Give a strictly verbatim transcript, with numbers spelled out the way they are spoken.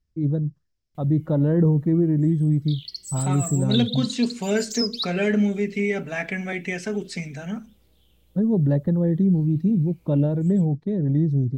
Even अभी coloured होके भी रिलीज हुई थी हाल हाँ, ही वो फिलहाल मतलब में। कुछ फर्स्ट कलर्ड मूवी थी या ब्लैक एंड वाइट थी, ऐसा कुछ सीन था ना। भाई वो black and white he movie थी, वो कलर में होके रिलीज हुई थी।